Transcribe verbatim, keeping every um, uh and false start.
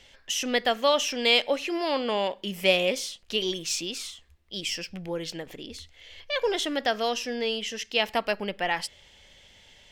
σου μεταδώσουν όχι μόνο ιδέες και λύσεις, ίσως που μπορείς να βρεις, έχουν να σε μεταδώσουν ίσως και αυτά που έχουν περάσει.